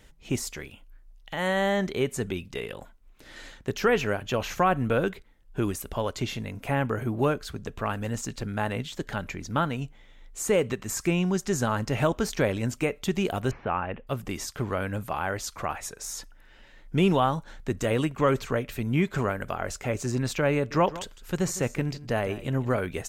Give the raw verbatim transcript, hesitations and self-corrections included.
history. And it's a big deal. The Treasurer, Josh Frydenberg, who is the politician in Canberra who works with the Prime Minister to manage the country's money, said that the scheme was designed to help Australians get to the other side of this coronavirus crisis. Meanwhile, the daily growth rate for new coronavirus cases in Australia dropped for the second day in a row yesterday.